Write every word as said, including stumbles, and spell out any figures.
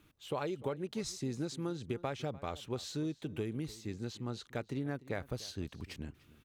سۄ آیہِ گۄڈٕنِکِس سیزنس منٛز بپاشا باسوَس سۭتۍ تہٕ دوٚیمِس سیزنس منٛز کترینہ کیفَس سۭتۍ وُچھنہٕ۔